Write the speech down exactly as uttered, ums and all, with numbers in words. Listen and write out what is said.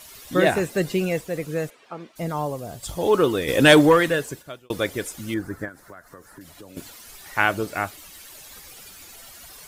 versus yeah. the genius that exists um, in all of us. Totally. And I worry that it's a cudgel that gets used against Black folks who don't have those aspects.